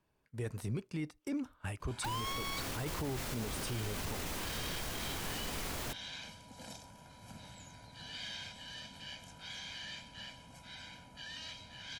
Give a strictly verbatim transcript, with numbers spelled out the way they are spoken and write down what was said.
Werden Sie Mitglied im Heiko Theme Club. heiko Theme Club.